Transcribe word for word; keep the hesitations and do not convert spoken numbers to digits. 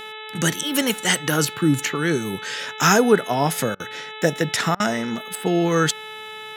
But even if that does prove true, I would offer that the time for